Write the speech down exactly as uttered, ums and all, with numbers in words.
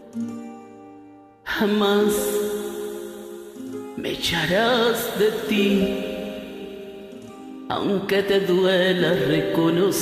Jamás me echarás de ti, aunque te duela reconocer.